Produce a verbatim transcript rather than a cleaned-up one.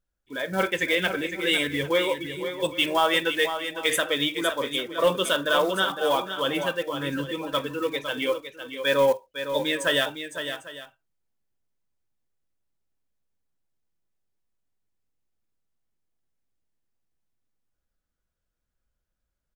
Es mejor que se quede en la película y en el videojuego y continúa viéndote esa película porque pronto saldrá una o actualízate con el último capítulo que salió, pero, pero comienza ya, comienza ya.